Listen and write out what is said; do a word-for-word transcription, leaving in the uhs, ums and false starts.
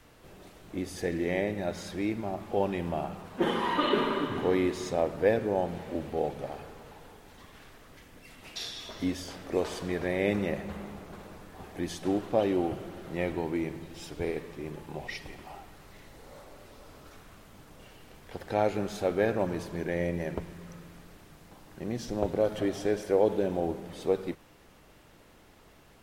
iseljenja svima onima koji sa verom u Boga i kroz smirenje pristupaju njegovim svetim moštima. Kad kažem sa verom i smirenjem, mi mislimo, braćo i sestre, odajemo u sveti